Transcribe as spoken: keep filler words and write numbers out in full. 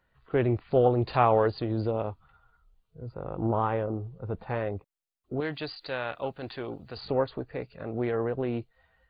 creating falling towers. You use a, use a lion as a tank. We're just uh, open to the source we pick, and we are really